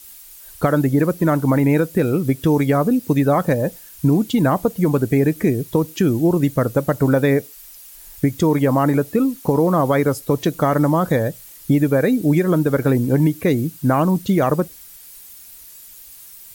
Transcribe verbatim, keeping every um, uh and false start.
கடந்த இருபத்தி நான்கு மணி நேரத்தில் விக்டோரியாவில் புதிதாக நூற்றி நாற்பத்தி ஒன்பது பேருக்கு தொற்று உறுதிப்படுத்தப்பட்டுள்ளது. விக்டோரியா மாநிலத்தில் கொரோனா வைரஸ் தொற்று காரணமாக இதுவரை உயிரிழந்தவர்களின் எண்ணிக்கை நானூற்றி அறுபத்தி